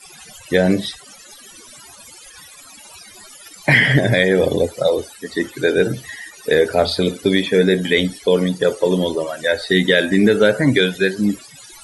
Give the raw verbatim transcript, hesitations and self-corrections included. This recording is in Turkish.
Yani eyvallah, sağ olasın. Teşekkür ederim. Ee, karşılıklı bir şöyle brainstorming yapalım o zaman. Ya şey geldiğinde zaten gözlerinin